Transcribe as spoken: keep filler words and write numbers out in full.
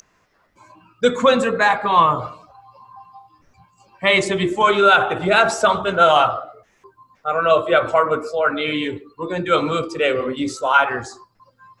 The Quins are back on. Hey, so before you left, if you have something to, uh, I don't know if you have hardwood floor near you, we're going to do a move today where we use sliders.